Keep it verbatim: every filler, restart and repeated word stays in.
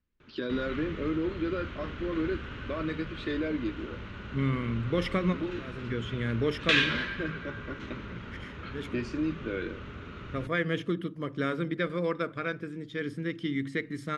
Yerlerdeyim. Öyle olunca da aklıma böyle daha negatif şeyler geliyor. Hmm, boş kalmamak lazım diyorsun yani. Boş kalın. Kesinlikle öyle. Kafayı meşgul tutmak lazım. Bir defa orada parantezin içerisindeki yüksek lisans